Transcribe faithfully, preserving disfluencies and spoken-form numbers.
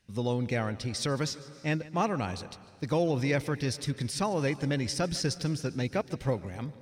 the Loan Guarantee Service and modernize it. The goal of the effort is to consolidate the many subsystems that make up the program,